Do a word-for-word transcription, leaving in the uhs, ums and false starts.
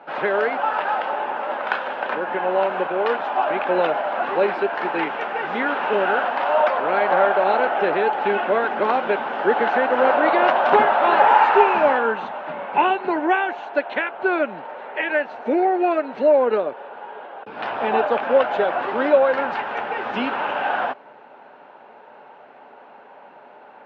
Terry working along the boards. Mikkola plays it to the near corner. Reinhart on it to hit to Barkov and ricochet to Rodriguez. Barkov scores on the rush, the captain, and it's four one Florida. And it's a forecheck. Three Oilers deep